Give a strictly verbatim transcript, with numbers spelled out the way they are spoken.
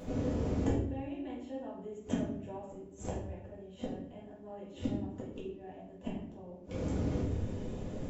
The very mention of this term draws its recognition and acknowledgement of the area and the temple.